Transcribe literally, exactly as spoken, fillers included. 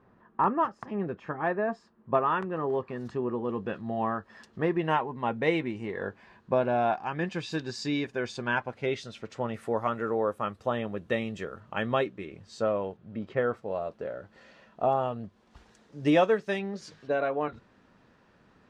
I'm not saying to try this, but I'm going to look into it a little bit more. Maybe not with my baby here, but uh, I'm interested to see if there's some applications for twenty-four hundred or if I'm playing with danger. I might be, so be careful out there. Um, the other things that I want...